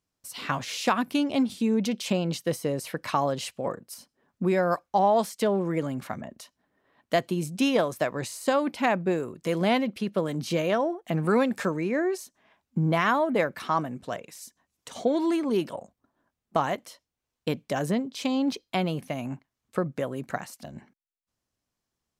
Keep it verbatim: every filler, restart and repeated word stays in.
how shocking and huge a change this is for college sports. We are all still reeling from it. That these deals that were so taboo, they landed people in jail and ruined careers, now they're commonplace, totally legal. But it doesn't change anything for Billy Preston.